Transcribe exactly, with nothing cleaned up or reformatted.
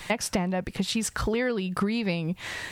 next stand-up because she's clearly grieving